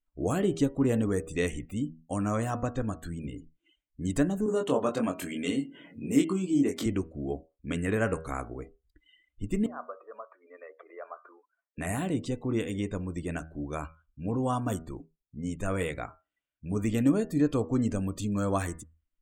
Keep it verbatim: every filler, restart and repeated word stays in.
Warĩkia kũrĩa nĩ wetire hiti onawe yambate matu-inĩ. Nyitana thutha twambate matu-inĩ, nĩ ngũigĩire kĩndũ kuo, menyerera ndũkagwe. Hiti nĩ yambatire matu-inĩ na ĩkĩrĩa matu, na yarĩkia kũrĩa ĩgĩĩta Mũthige na kuuga, mũrũ wa maitũ, nyita wega. Mũthige nĩ wetuire to kũnyita mũting'oe wa hiti.